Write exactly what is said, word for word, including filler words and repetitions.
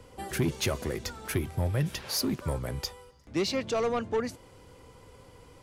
Treat chocolate, treat moment, sweet moment. দেশের চলমান পরিস্থিতি